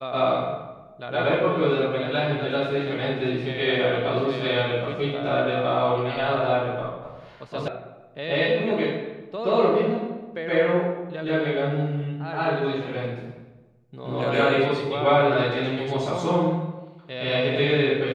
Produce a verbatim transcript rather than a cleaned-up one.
la revoca della della semplicemente dice che reproduce, refita, horneada, repa. O sea, es como que todo lo mismo, pero le agregan algo diferente. No, no le agregan igual, tiene el mismo sazón. Eh, hay gente que